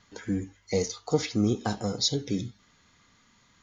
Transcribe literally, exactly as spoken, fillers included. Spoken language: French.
plus être confiné à un seul pays.